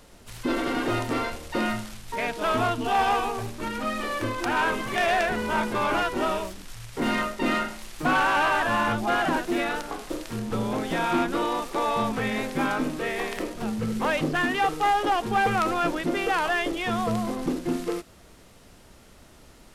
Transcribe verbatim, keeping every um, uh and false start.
Que solo son franqueza, corazón, para guarachear, no ya no come candela. Hoy salió por los pueblos nuevos y pirareños